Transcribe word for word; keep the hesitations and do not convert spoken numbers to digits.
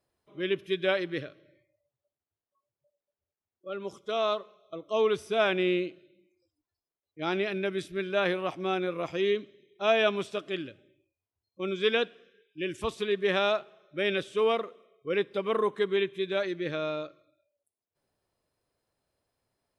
بالابتداء بها. والمختار القول الثاني، يعني أن بسم الله الرحمن الرحيم آية مستقلة أنزلت للفصل بها بين السور وللتبرك بالابتداء بها.